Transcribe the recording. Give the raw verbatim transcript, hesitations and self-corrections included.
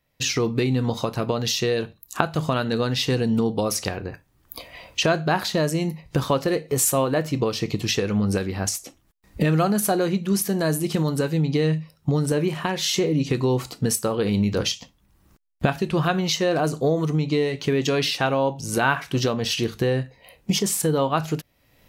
رو بین مخاطبان شعر، حتی خوانندگان شعر نو باز کرده. شاید بخشی از این به خاطر اصالتی باشه که تو شعر منزوی هست. عمران صلاحی دوست نزدیک منزوی میگه منزوی هر شعری که گفت مصداق عینی داشت. وقتی تو همین شعر از عمر میگه که به جای شراب زهر تو جامش ریخته، میشه صداقت رو